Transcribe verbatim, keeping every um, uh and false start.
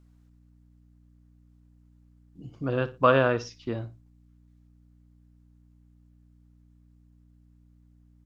Evet, bayağı eski ya.